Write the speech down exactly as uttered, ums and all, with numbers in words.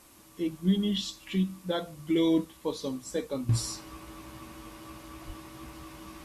A greenish streak that glowed for some seconds.